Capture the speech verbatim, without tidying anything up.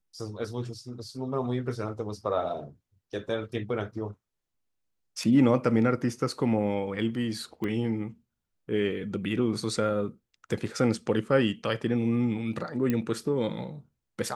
Es, es, muy- es- es un número muy impresionante, pues, para ya tener tiempo en activo. Sí, ¿no? También artistas como Elvis, Queen, eh, The Beatles, o sea, te fijas en Spotify y todavía tienen un, un rango y un puesto pesado.